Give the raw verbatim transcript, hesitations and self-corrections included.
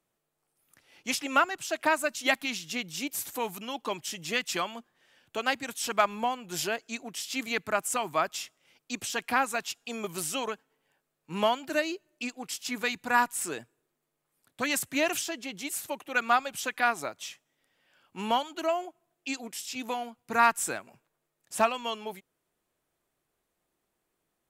Jeśli mamy przekazać jakieś dziedzictwo wnukom czy dzieciom, to najpierw trzeba mądrze i uczciwie pracować i przekazać im wzór mądrej i uczciwej pracy. To jest pierwsze dziedzictwo, które mamy przekazać. Mądrą i uczciwą pracę. Salomon mówi,